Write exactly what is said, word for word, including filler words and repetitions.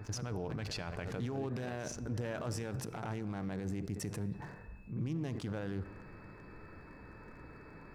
ezt meg, megcsinálták. Tehát jó, de, de azért álljunk már meg az egy picit, hogy mindenkivel elő